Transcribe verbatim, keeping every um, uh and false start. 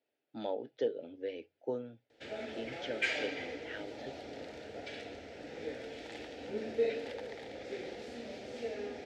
Mẫu tượng về quân khiến cho tình thao thức.